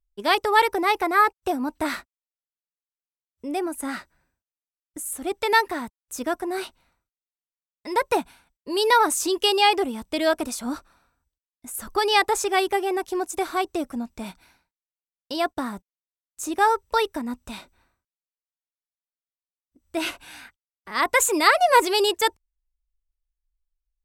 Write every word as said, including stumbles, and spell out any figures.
意外と悪くないかなって思った。でもさ、それってなんか違くない？だってみんなは真剣にアイドルやってるわけでしょ？そこに私がいい加減な気持ちで入っていくのってやっぱ違うっぽいかなって。で、私何真面目に言っちゃっ